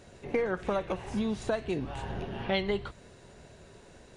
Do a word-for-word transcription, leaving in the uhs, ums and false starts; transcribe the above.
here for like a few seconds, and they